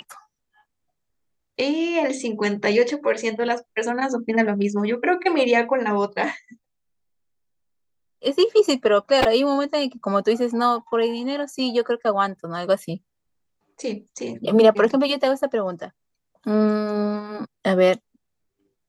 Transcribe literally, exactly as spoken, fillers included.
Y el cincuenta y ocho por ciento de las personas opinan lo mismo. Yo creo que me iría con la otra. Es difícil, pero claro, hay un momento en el que como tú dices, no, por el dinero sí, yo creo que aguanto, ¿no? Algo así. Sí, sí. Ya, mira, por ejemplo, yo te hago esta pregunta. Mm, a ver,